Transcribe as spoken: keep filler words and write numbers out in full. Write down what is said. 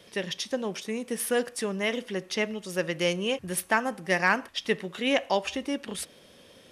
се разчита на общините са акционери в лечебното заведение да станат гарант, ще покрие общите и